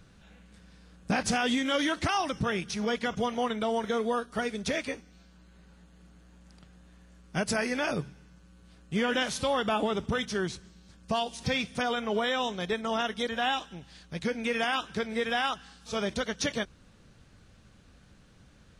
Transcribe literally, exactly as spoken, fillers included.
That's how you know you're called to preach. You wake up one morning and don't want to go to work craving chicken. That's how you know. You heard that story about where the preacher's false teeth fell in the well and they didn't know how to get it out, and they couldn't get it out, couldn't get it out, so they took a chicken